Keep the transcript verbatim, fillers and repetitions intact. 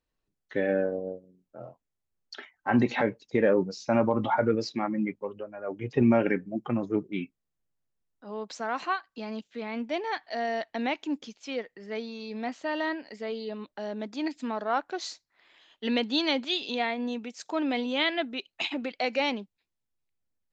آه، عندك حاجات كتيرة أوي، بس أنا برضو حابب أسمع منك برضو. أنا لو جيت المغرب ممكن أزور إيه؟ هو بصراحة يعني في عندنا آه، أماكن كتير، زي مثلا زي م- آه، مدينة مراكش. المدينة دي يعني بتكون مليانة ب- بالأجانب.